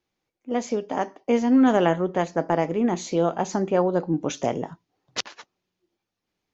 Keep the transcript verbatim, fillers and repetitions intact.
La ciutat és en una de les rutes de peregrinació a Santiago de Compostel·la.